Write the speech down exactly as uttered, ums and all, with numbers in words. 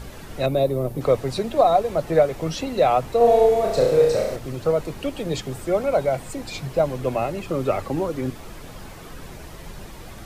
e a me arriva una piccola percentuale, materiale consigliato, eccetera eccetera. Quindi trovate tutto in descrizione, ragazzi. Ci sentiamo domani. Sono Giacomo.